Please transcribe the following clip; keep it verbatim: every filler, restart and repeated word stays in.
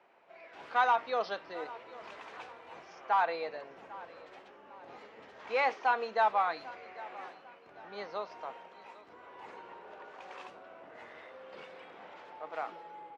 Kalafiorze ty! Stary jeden! Piesa mi dawaj! Mnie zostaw! Dobra.